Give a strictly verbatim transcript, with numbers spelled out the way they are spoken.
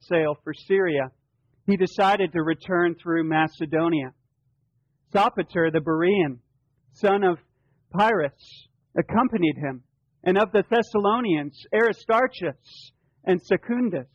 sail for Syria, he decided to return through Macedonia. Sopater the Berean, son of Pyrrhus, accompanied him, and of the Thessalonians, Aristarchus and Secundus.